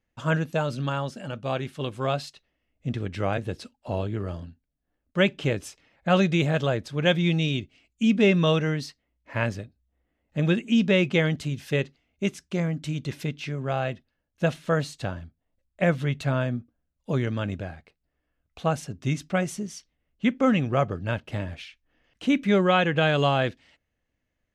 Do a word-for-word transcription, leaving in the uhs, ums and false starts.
one hundred thousand miles and a body full of rust into a drive that's all your own. Brake kits, L E D headlights, whatever you need, eBay Motors has it. And with eBay Guaranteed Fit, it's guaranteed to fit your ride the first time, every time, or your money back. Plus, at these prices, you're burning rubber, not cash. Keep your ride or die alive